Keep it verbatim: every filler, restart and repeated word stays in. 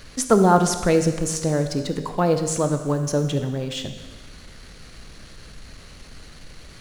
is the loudest praise of posterity to the quietest love of one's own generation.